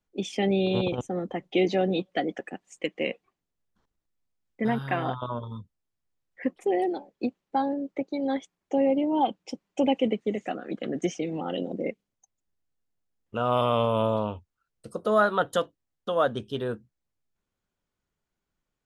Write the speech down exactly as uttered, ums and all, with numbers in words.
一緒にその卓球場に行ったりとかしてて、で、なんか、あ普通の一般的な人よりはちょっとだけできるかなみたいな自信もあるので、あ、ああ。ってことは、まあちょっとはできる